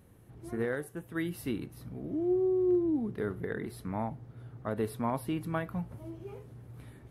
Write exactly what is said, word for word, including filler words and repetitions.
So there's the three seeds. Ooh, they're very small. Are they small seeds, Michael? Mm-hmm.